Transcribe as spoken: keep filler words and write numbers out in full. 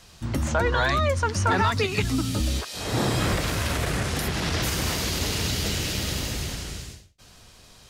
So right. nice. I'm so and happy. Like